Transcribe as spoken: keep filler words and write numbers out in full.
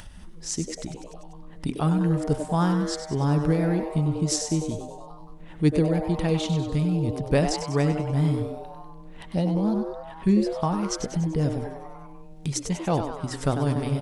sixty. The owner of the finest library in his city, with the reputation of being its best read man, and one whose highest endeavour is to help his fellow man.